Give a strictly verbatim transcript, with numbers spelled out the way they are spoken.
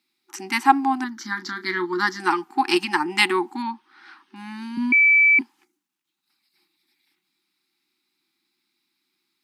근데 삼 번은 지향절개를 원하지는 않고 아기는 안 내려고 음...